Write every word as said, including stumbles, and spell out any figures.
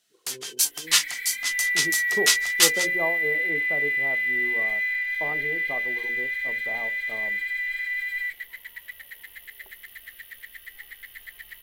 Cool. Well, thank y'all. Excited to have you uh, on here, talk a little bit about um,